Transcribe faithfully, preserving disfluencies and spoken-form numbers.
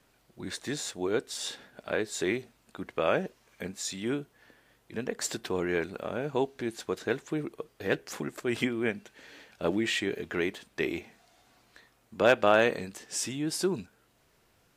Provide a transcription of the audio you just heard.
With these words, I say goodbye and see you in the next tutorial. I hope it was helpful, helpful for you, and I wish you a great day. Bye bye and see you soon.